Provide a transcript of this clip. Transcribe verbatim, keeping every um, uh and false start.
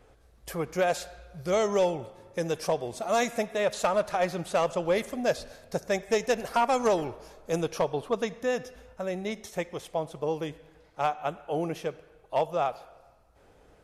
to address their role in the Troubles. And I think they have sanitised themselves away from this, to think they didn't have a role in the Troubles. Well, they did, and they need to take responsibility uh, and ownership of that.